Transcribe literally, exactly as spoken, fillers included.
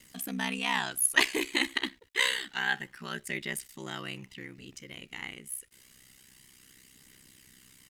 of somebody else. uh, the quotes are just flowing through me today, guys.